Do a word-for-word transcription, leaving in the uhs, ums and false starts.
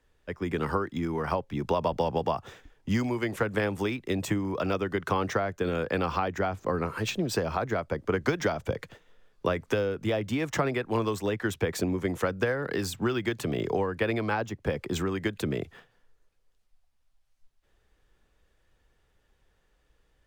likely going to hurt you or help you, blah, blah, blah, blah, blah. You moving Fred VanVleet into another good contract and a and a high draft, or not, I shouldn't even say a high draft pick, but a good draft pick. Like the the idea of trying to get one of those Lakers picks and moving Fred there is really good to me, or getting a Magic pick is really good to me.